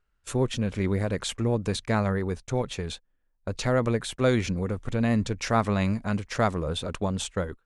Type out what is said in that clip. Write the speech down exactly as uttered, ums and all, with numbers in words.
Fortunately, we had explored this gallery with torches. A terrible explosion would have put an end to travelling and travellers at one stroke.